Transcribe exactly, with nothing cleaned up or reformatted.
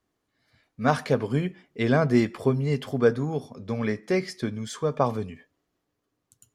Marcabru est l'un des premiers troubadours dont les textes nous soient parvenus.